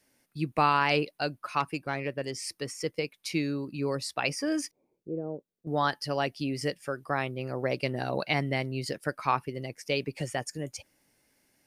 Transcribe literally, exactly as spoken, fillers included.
you buy a coffee grinder that is specific to your spices. You don't want to like use it for grinding oregano and then use it for coffee the next day, because that's going to take